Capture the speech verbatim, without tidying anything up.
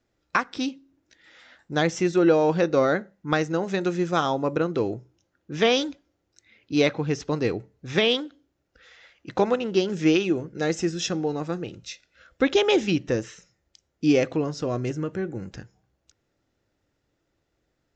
Aqui. Narciso olhou ao redor, mas não vendo Viva Alma, brandou. Vem! E Eco respondeu. Vem! E como ninguém veio, Narciso chamou novamente. Por que me evitas? E Eco lançou a mesma pergunta.